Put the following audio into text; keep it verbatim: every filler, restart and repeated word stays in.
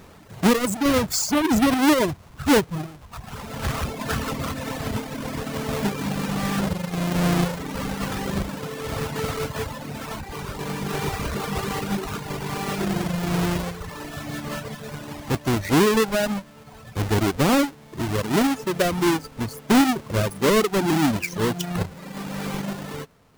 И разбил все зерно. Хопа. Потужили вам, погоревал и вернулся домой с пустым разорванным мешочком.